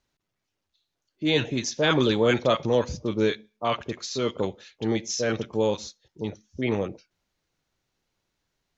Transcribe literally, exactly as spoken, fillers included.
He and his family went up north to the Arctic Circle to meet Santa Claus in Finland.